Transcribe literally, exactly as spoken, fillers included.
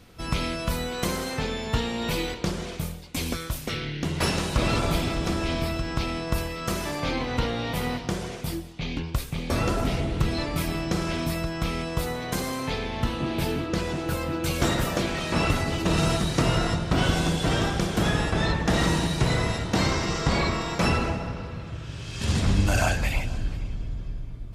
Merlin.